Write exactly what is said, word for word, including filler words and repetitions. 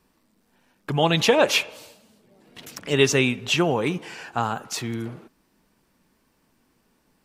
Good morning, church. It is a joy uh, to